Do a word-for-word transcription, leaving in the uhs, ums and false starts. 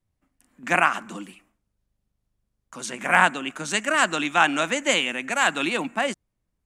Gradoli. Cos'è Gradoli? Cos'è Gradoli? Vanno a vedere. Gradoli è un paese